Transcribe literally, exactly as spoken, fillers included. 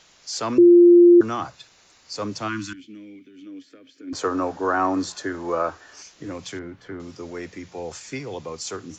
some are not. Sometimes there's no there's no substance or no grounds to uh, you know to to the way people feel about certain